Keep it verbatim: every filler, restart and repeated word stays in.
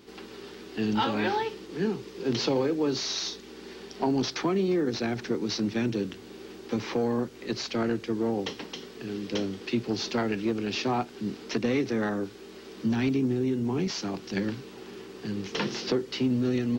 And, oh, uh, really? Yeah. And so it was almost twenty years after it was invented before it started to roll. And uh, people started to give it a shot. And today there are ninety million mice out there and thirteen million